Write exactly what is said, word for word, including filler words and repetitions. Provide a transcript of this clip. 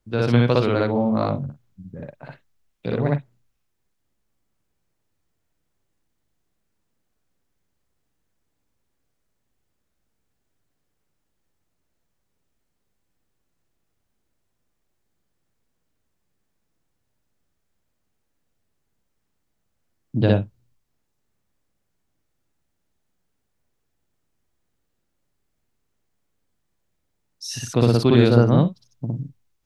Ya se me pasó la goma. Pero bueno, ya. Cosas curiosas, ¿no?